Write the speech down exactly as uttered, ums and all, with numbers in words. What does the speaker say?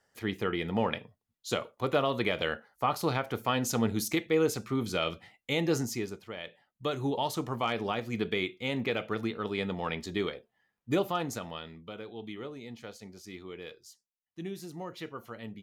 three thirty in the morning. So, put that all together, Fox will have to find someone who Skip Bayless approves of and doesn't see as a threat, but who also provide lively debate and get up really early in the morning to do it. They'll find someone, but it will be really interesting to see who it is. The news is more chipper for N B